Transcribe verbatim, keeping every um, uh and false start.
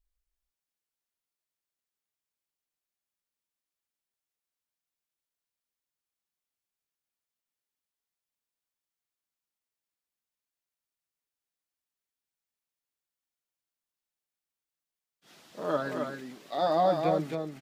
Alrighty. Alrighty. Alright, done, done.